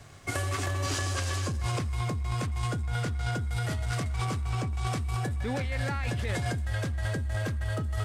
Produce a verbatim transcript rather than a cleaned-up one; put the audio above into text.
Do what you like it.